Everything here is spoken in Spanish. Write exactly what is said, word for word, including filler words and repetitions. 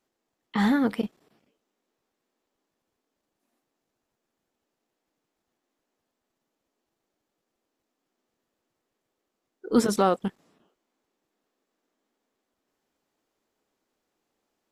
Ah, ok. Usas la otra.